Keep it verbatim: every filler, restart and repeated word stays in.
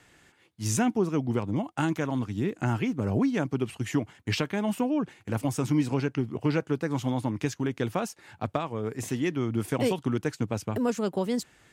Ils imposeraient au gouvernement un calendrier, un rythme. Alors oui, il y a un peu d'obstruction, mais chacun est dans son rôle. Et la France Insoumise rejette le, rejette le texte dans son ensemble. Qu'est-ce que vous voulez qu'elle fasse, à part euh, essayer de, de faire en et sorte que le texte ne passe pas ? Moi, je voudrais qu'on revienne